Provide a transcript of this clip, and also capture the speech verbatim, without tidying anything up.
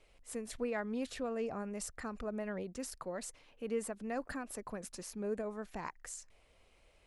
Since we are mutually on this complementary discourse, it is of no consequence to smooth over facts.